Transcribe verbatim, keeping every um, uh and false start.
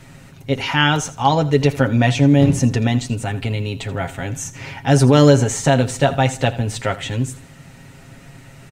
It has all of the different measurements and dimensions I'm going to need to reference, as well as a set of step-by-step instructions.